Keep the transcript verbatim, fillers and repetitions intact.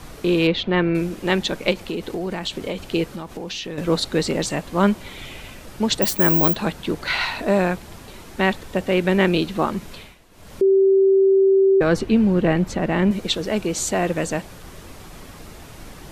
és nem, nem csak egy-két órás vagy egy-két napos rossz közérzet van. Most ezt nem mondhatjuk, mert tetejében nem így van. Az immunrendszeren és az egész szervezet